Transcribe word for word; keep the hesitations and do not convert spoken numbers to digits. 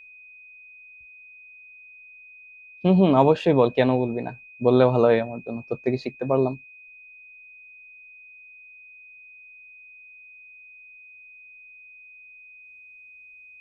হুম হুম, অবশ্যই বল, কেন বলবি না? বললে ভালো হয়, আমার জন্য তোর থেকে শিখতে পারলাম।